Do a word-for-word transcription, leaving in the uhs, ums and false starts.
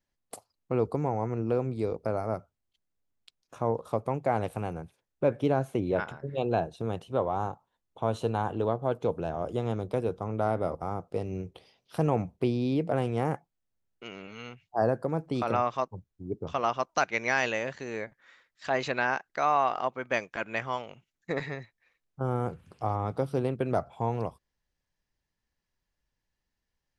เราก็มองว่ามันเริ่มเยอะไปแล้วแบบเขาเขาต้องการอะไรขนาดนั้นแบบกีฬาสีอะใช่ทุกโรงเรียนแหละใช่ไหมที่แบบว่าพอชนะหรือว่าพอจบแล้วยังไงมันก็จะต้องได้แบบว่าเป็นขนมปี๊บอะไรเงี้ยอืม ใช่แล้วก็มาตีกันของเราเขาขนมปี๊บเหรอของเราเขาตัดกันง่ายเลยก็คือใครชนะก็เอาไปแบ่งกันในห้อง อ่าอ่าก็คือเล่นเป็นแบบห้องเหรอ